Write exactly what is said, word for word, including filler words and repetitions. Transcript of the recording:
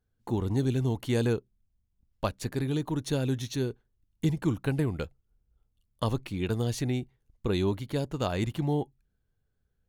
കുറഞ്ഞ വില നോക്കിയാല്, പച്ചക്കറികളെക്കുറിച്ച് ആലോചിച്ച് എനിക്ക് ഉൽക്കണ്ഠയുണ്ട്. അവ കീടനാശിനി പ്രയോഗിക്കാത്തതായിരിക്കുമോ?